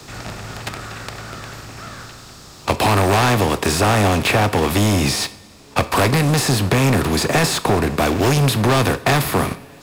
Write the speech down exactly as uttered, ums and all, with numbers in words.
Upon arrival at the Zion Chapel of Ease, a pregnant Missus Baynard was escorted by William's brother, Ephraim,